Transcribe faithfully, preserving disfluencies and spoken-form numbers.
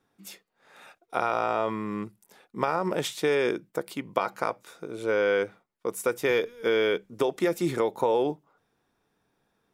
Um, mám ešte taký backup, že v podstate e, do piatich rokov